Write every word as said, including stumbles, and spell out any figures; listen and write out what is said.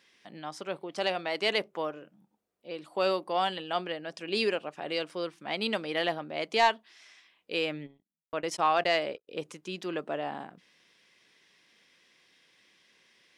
nosotros escuchar las gambeteares por el juego con el nombre de nuestro libro referido al fútbol femenino, Mirarlas gambetear. Eh, por eso ahora este título para...